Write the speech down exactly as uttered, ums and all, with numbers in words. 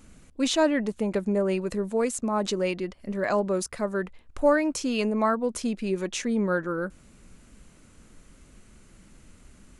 We shuddered to think of Millie, with her voice modulated and her elbows covered, pouring tea in the marble teepee of a tree murderer.